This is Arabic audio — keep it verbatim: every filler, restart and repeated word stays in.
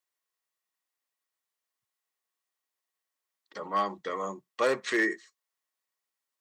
تمام، تمام. طيب في